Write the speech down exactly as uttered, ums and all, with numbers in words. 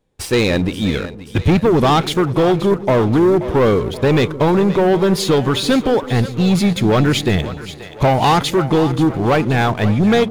Sand Eater. The people with Oxford Gold Group are real pros. They make owning gold and silver simple and easy to understand. Call Oxford Gold Group right now and you may